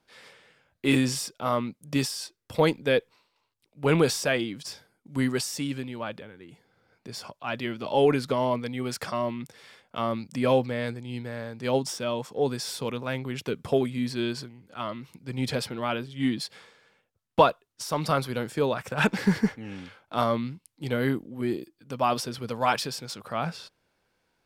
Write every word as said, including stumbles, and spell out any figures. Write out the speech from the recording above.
is um, this point that when we're saved, we receive a new identity. This idea of the old is gone, the new has come, um, the old man, the new man, the old self, all this sort of language that Paul uses and um, the New Testament writers use. But sometimes we don't feel like that. mm. um, you know, we, the Bible says we're the righteousness of Christ.